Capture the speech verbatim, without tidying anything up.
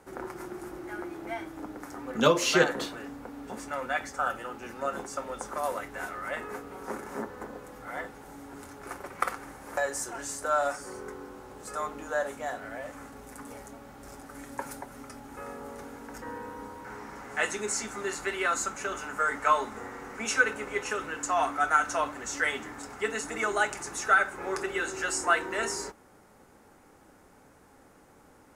No shit. Just know next time you don't just run in someone's car like that, alright? Alright? Guys, so just, uh, just don't do that again, alright? As you can see from this video, some children are very gullible. Be sure to give your children a talk on not talking to strangers. Give this video a like and subscribe for more videos just like this.